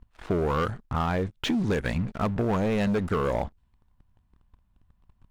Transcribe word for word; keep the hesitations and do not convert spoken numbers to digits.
for I've two living, a boy and a girl.